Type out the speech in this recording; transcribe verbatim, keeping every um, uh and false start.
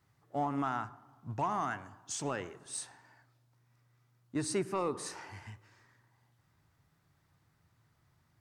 on my bond slaves. You see, folks,